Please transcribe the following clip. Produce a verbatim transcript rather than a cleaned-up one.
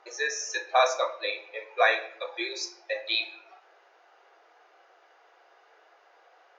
This is Siddharth's complaint implying abuse and deep.